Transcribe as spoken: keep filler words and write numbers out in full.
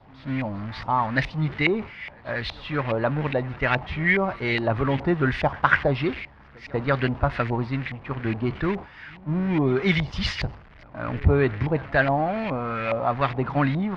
on sera en affinité euh, sur l'amour de la littérature et la volonté de le faire partager, c'est-à-dire de ne pas favoriser une culture de ghetto ou euh, élitiste. Euh, on peut être bourré de talent, euh, avoir des grands livres,